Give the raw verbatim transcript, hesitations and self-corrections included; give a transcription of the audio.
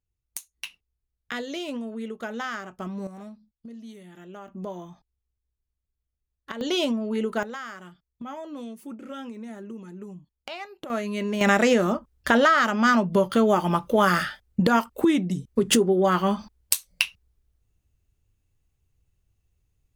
Aling owilu kalara pa munu me lyere alot boo. Aling owilu kalara ma onongo pud rangine alum alum. Ento i nge nino aryo kalara man oboke woko makwar dok kwidi ocubo woko.